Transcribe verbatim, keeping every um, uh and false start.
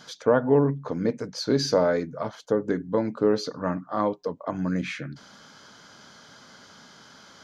Struggle committed suicide after the bunkers ran out of ammunition.